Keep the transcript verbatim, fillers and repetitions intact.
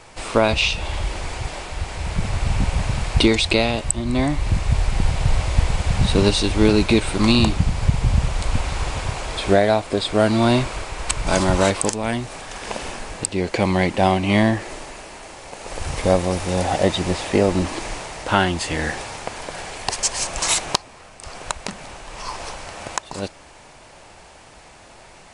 fresh deer scat in there. So this is really good for me. It's right off this runway by my rifle blind. The deer come right down here, travel the edge of this field and pines here.